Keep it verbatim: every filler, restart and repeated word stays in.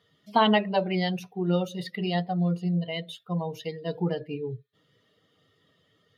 L'ànec de brillants colors és criat a molts indrets com a ocell decoratiu.